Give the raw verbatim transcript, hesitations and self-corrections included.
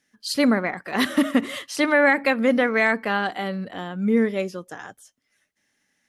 slimmer werken. Slimmer werken, minder werken en uh, meer resultaat.